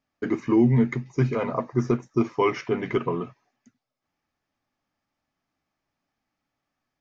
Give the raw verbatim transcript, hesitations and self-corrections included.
geflogen ergibt sich eine abgesetzte vollständige Rolle.